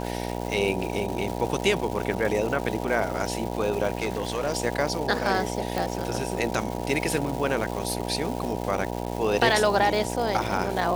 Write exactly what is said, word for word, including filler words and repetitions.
en, en, en poco tiempo, porque en realidad una película así puede durar que dos horas, si acaso. Ajá, si acaso. Entonces, en, tiene que ser muy buena la construcción como para poder... Para lograr eso en, en una hora.